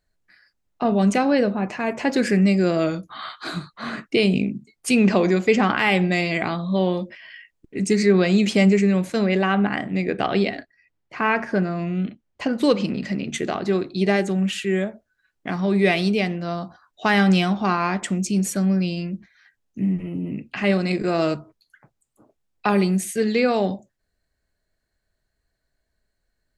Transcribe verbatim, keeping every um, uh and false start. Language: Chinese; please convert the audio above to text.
哦，王家卫的话，他他就是那个电影镜头就非常暧昧，然后就是文艺片，就是那种氛围拉满。那个导演，他可能他的作品你肯定知道，就《一代宗师》，然后远一点的《花样年华》《重庆森林》，嗯，还有那个二零四六，